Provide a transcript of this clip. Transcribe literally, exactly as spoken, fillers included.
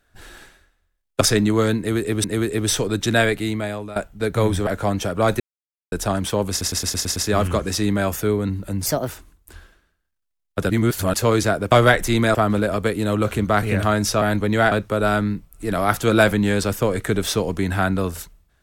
I'm saying you weren't. It was. It was. It was. It was sort of the generic email that, that goes with a contract. But I did at the time, so obviously I've got this email through and, and sort of. I don't know. You moved my toys out the direct email time a little bit. You know, looking back yeah. in hindsight, when you're out. But um, you know, after eleven years, I thought it could have sort of been handled